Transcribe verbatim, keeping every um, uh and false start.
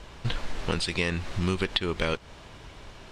Once again, move it to about